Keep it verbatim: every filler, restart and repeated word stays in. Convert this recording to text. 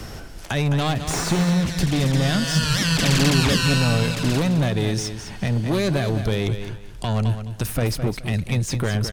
a night soon to be announced, and we will let you know when that is and where that will be on the Facebook and Instagrams.